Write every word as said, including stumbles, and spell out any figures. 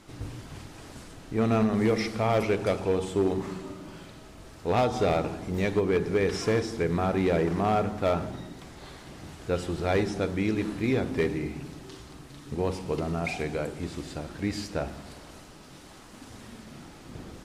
I ona nam još kaže kako su Lazar i njegove dve sestre, Marija i Marta, da su zaista bili prijatelji Gospoda našega Isusa Hrista.